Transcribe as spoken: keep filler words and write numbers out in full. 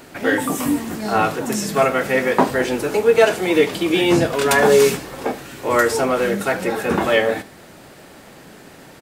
Uh, but this is one of our favorite versions. I think we got it from either Kevin O'Reilly or some other eclectic fiddle player.